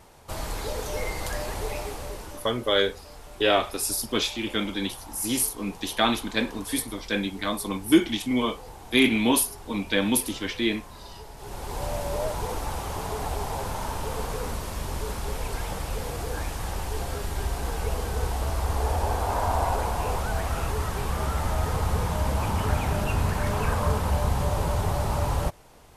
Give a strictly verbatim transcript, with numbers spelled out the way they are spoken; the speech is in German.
Weil, ja, das ist super schwierig, wenn du den nicht siehst und dich gar nicht mit Händen und Füßen verständigen kannst, sondern wirklich nur reden musst und der muss dich verstehen.